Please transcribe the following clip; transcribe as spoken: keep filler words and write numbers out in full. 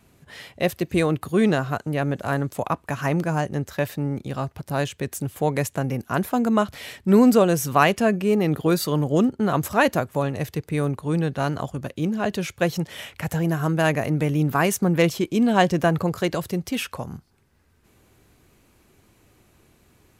F D P und Grüne hatten ja mit einem vorab geheim gehaltenen Treffen ihrer Parteispitzen vorgestern den Anfang gemacht. Nun soll es weitergehen in größeren Runden. Am Freitag wollen F D P und Grüne dann auch über Inhalte sprechen. Katharina Hamburger in Berlin, weiß man, welche Inhalte dann konkret auf den Tisch kommen?